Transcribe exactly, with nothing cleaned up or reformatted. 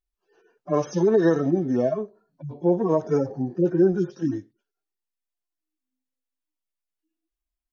A la Segona Guerra Mundial, el poble va quedar completament destruït.